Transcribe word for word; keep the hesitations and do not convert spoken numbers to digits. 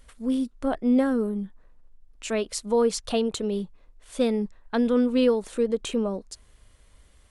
If we'd but known. Drake's voice came to me, thin and unreal through the tumult.